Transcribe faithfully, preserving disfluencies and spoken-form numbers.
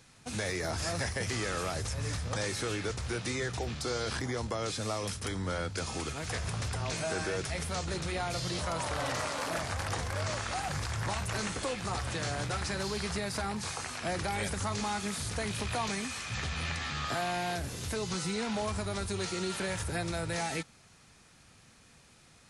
Nee, ja. yeah, right. Nee, sorry. Dat, de, die eer komt uh, Gideon Barres en Laurens Priem uh, ten goede. Oké. Okay. Nou, uh, de, de... extra blik bejaarden voor die gasten. Wat een topnacht. Uh, dankzij de Wicked Jazz Sounds. Uh, guys, yeah. De gangmakers, thanks for coming. Uh, veel plezier. Morgen dan natuurlijk in Utrecht. En uh, ja, ik...